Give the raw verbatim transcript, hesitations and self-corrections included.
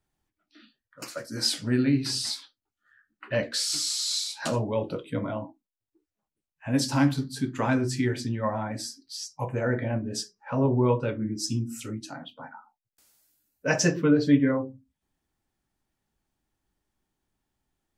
Goes like this, release, X, hello world.qml. And it's time to, to dry the tears in your eyes. It's up there again, this hello world that we've seen three times by now. That's it for this video.